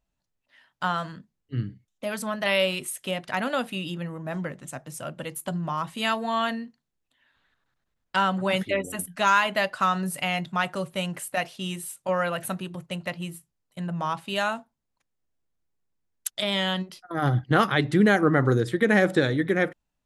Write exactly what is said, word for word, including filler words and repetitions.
Um, Mm. there was one that I skipped. I don't know if you even remember this episode, but it's the mafia one. Um, when Mafia there's this one. guy that comes and Michael thinks that he's, or like some people think that he's in the mafia. And Uh, no, I do not remember this. You're gonna have to. You're gonna have